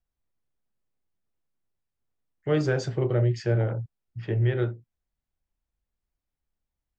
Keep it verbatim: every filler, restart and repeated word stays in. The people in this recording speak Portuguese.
Pois é, você falou para mim que você era enfermeira.